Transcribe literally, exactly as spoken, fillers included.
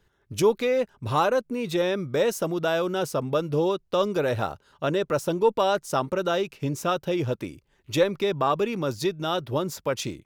જો કે, ભારતની જેમ, બે સમુદાયોના સંબંધો તંગ રહ્યા અને પ્રસંગોપાત સાંપ્રદાયિક હિંસા થઈ હતી, જેમ કે બાબરી મસ્જિદના ધ્વંસ પછી.